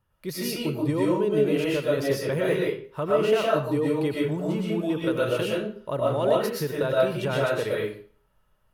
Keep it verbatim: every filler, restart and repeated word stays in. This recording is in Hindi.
किसी उद्योग में निवेश करने से पहले हमेशा उद्योग के पूंजी मूल्य प्रदर्शन और मौलिक स्थिरता की जांच करें।